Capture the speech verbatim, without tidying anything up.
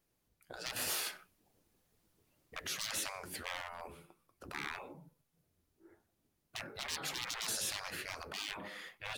as if you're tracing through the bone. But you're not trying to necessarily feel the bone, you're